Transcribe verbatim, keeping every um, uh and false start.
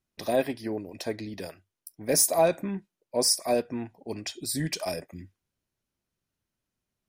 drei Regionen untergliedern: Westalpen, Ostalpen und Südalpen.